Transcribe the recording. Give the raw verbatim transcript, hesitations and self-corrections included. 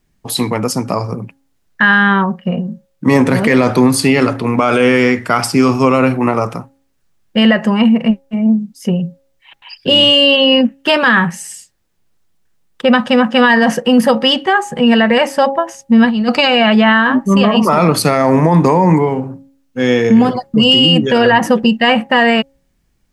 o cincuenta centavos de dólar. Ah, ok. Mientras que el Entonces, atún sí, el atún vale casi dos dólares una lata. el atún es, es- es- sí. Sí. ¿Y qué más? ¿Qué más, qué más, qué más? Las, en sopitas, en el área de sopas, me imagino que allá No, sí hay normal, o sopa. sea, un mondongo, Un eh, una mondonguito, la tortilla. sopita esta de